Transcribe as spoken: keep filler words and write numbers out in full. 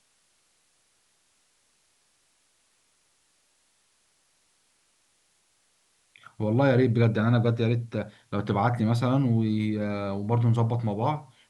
والله يا ريت بجد، يعني انا بجد يا ريت لو تبعت لي مثلا و- وبرضه نظبط مع بعض،